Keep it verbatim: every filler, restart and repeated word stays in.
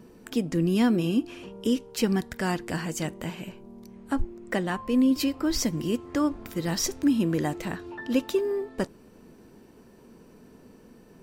की दुनिया में एक चमत्कार कहा जाता है। अब कलापिनी जी को संगीत तो विरासत में ही मिला था, लेकिन